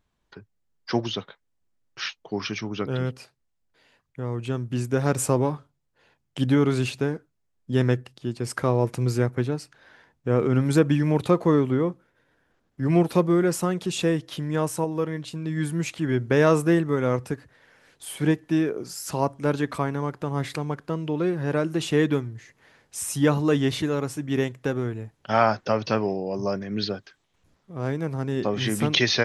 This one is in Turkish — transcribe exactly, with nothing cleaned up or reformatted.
Çok uzak. Korşa çok uzak değil. Evet. Ya hocam biz de her sabah gidiyoruz işte. Yemek yiyeceğiz, kahvaltımızı yapacağız. Ya önümüze bir yumurta koyuluyor. Yumurta böyle sanki şey kimyasalların içinde yüzmüş gibi. Beyaz değil böyle artık. Sürekli saatlerce kaynamaktan, haşlamaktan dolayı herhalde şeye dönmüş. Siyahla yeşil arası bir renkte böyle. Ha tabii tabii, o vallahi nemli zaten. Aynen hani Tabii şey bir insan keser